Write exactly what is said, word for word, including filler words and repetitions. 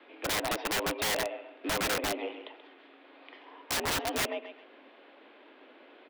practice in which I never imagined. I must make